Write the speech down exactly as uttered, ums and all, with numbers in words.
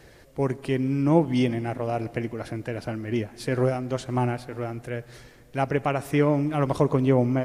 porque no vienen a rodar películas enteras a Almería. Se ruedan dos semanas, se ruedan tres. La preparación a lo mejor conlleva un mes.